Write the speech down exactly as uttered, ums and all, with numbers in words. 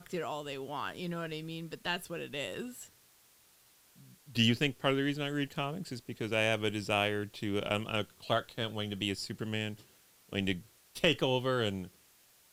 it all they want. You know what I mean? But that's what it is. Do you think part of the reason I read comics is because I have a desire to, I'm a Clark Kent wanting to be a Superman, wanting to take over and